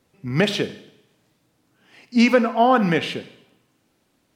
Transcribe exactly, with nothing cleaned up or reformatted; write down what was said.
mission. Even on mission.